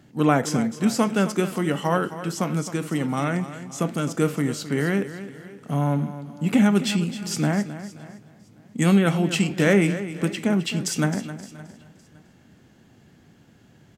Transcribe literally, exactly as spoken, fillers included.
relaxing. Do something that's good for your heart. Do something that's good for your mind. Something that's good for your spirit. Um, you can have a cheat snack. You don't need a whole cheat day, but you can have a cheat snack.